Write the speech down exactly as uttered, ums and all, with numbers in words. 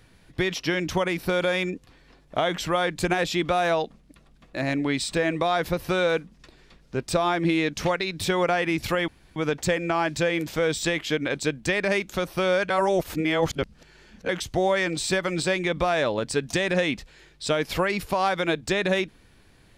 Bitch, June twenty thirteen, Oaks Road, Tanashi Bale. And we stand by for third. The time here, twenty-two and eighty-three with a ten nineteen first section. It's a dead heat for third. Are off now. Oaks Boy and seven Zenga Bale. It's a dead heat. So three five and a dead heat.